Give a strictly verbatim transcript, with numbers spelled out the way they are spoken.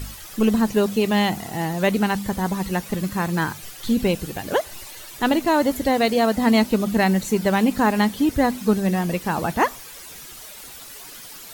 මුළු මහත් ලෝකයේම වැඩි මනත් කතා බහට ලක් කරන කාරණා කිහිපය පිළිබඳව ඇමරිකාව දෙසට වැඩි අවධානයක් යොමු කරන්නට සිද්ධ වන්නේ කාරණා කිහිපයක් ගොනු වෙන ඇමරිකාවට.